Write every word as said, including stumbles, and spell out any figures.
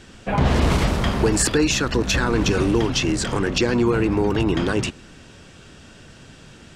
When Space Shuttle Challenger launches on a January morning in nineteen